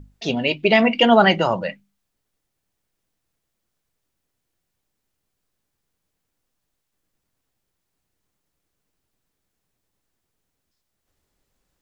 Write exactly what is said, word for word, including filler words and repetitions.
কি মানে এই পিরামিড কেন বানাইতে হবে?